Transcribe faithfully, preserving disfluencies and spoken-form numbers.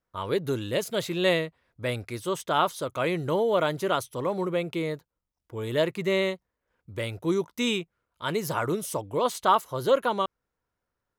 हांवें धल्लेंच नाशिल्लें बँकेचो स्टाफ सकाळीं णव वरांचेर आसतलो म्हूण बँकेंत. पळयल्यार कितें, बँकूय उक्ती आनी झाडून सगळो स्टाफ हजर कामाक!